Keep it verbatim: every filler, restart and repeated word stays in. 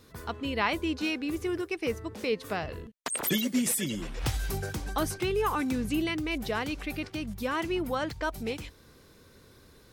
अपनी राय दीजिए बीबीसी उर्दू के फेसबुक पेज पर। बीबीसी। ऑस्ट्रेलिया और न्यूजीलैंड में जारी क्रिकेट के ग्यारहवीं वर्ल्ड कप में